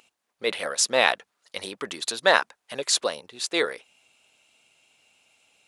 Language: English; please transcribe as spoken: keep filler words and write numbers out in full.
made Harris mad, and he produced his map and explained his theory.